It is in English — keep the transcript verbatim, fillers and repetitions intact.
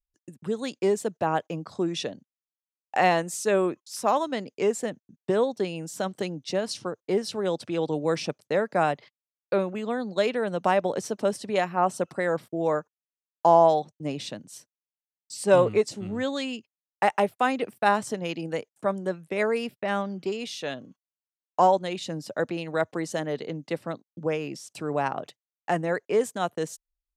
really is about inclusion. And so Solomon isn't building something just for Israel to be able to worship their God. Uh, we learn later in the Bible, it's supposed to be a house of prayer for all nations. So mm, it's mm. really, I, I find it fascinating that from the very foundation, all nations are being represented in different ways throughout. And there is not this